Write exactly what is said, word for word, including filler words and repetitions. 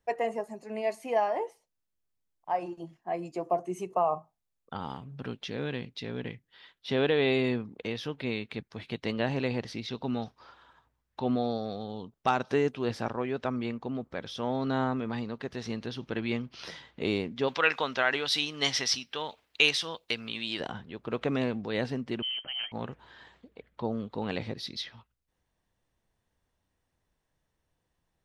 competencias entre universidades, ahí, ahí yo participaba. Ah, pero chévere, chévere. Chévere eh, eso que, que pues que tengas el ejercicio como, como parte de tu desarrollo también como persona. Me imagino que te sientes súper bien. Eh, yo por el contrario sí necesito eso en mi vida. Yo creo que me voy a sentir mejor con, con el ejercicio.